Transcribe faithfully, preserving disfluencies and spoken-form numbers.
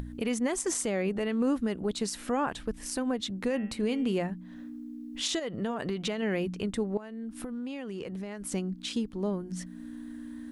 It is necessary that a movement which is fraught with so much good to India should not degenerate into one for merely advancing cheap loans.